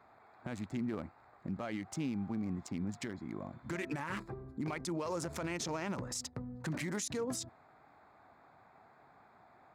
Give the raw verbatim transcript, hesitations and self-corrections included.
How's your team doing? And by your team, we mean the team whose jersey you own. Good at math? You might do well as a financial analyst. Computer skills?